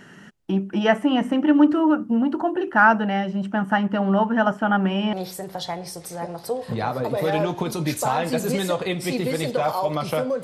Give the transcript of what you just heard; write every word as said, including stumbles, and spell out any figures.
E, e assim, é sempre muito, muito complicado, né? A gente pensar em ter um novo relacionamento. Sind wahrscheinlich sozusagen noch so. Ja, aber ich wollte nur kurz um die Zahlen, das ist mir noch eben wichtig, wenn ich darf, Frau Mascher.